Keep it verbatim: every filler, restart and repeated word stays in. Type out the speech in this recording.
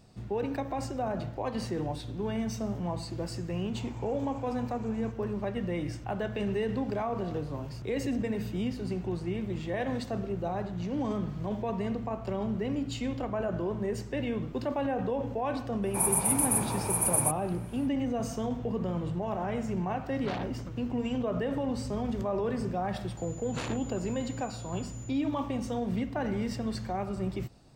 por incapacidade. Pode ser um auxílio-doença, um auxílio-acidente ou uma aposentadoria por invalidez, a depender do grau das lesões. Esses benefícios, inclusive, geram estabilidade de um ano, não podendo o patrão demitir o trabalhador nesse período. O trabalhador pode também pedir na Justiça do Trabalho indenização por danos morais e materiais, incluindo a devolução de valores gastos com consultas e medicações e uma pensão vitalícia nos casos em que